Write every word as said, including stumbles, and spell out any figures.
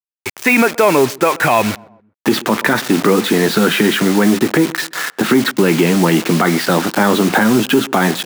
c mcdonalds dot com. This podcast is brought to you in association with Wednesday Picks, the free-to-play game where you can bag yourself a thousand pounds just by